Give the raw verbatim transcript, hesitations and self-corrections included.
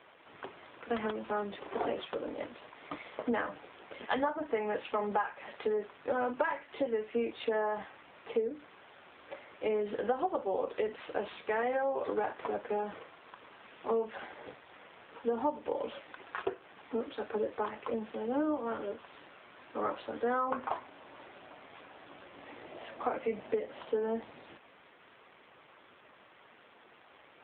because I haven't found the place for them yet. Now, another thing that's from Back to the uh, Back to the Future two is the hoverboard. It's a scale replica of the hoverboard. Oops, I put it back inside out, that looks, or upside down. There's quite a few bits to this.